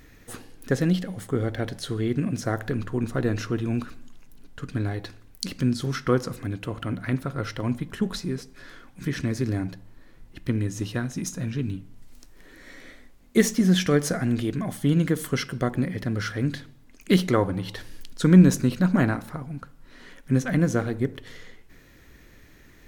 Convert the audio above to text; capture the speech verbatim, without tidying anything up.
dass er nicht aufgehört hatte zu reden und sagte im Tonfall der Entschuldigung: »Tut mir leid. Ich bin so stolz auf meine Tochter und einfach erstaunt, wie klug sie ist und wie schnell sie lernt. Ich bin mir sicher, sie ist ein Genie.« Ist dieses stolze Angeben auf wenige frisch gebackene Eltern beschränkt? Ich glaube nicht. Zumindest nicht nach meiner Erfahrung. Wenn es eine Sache gibt,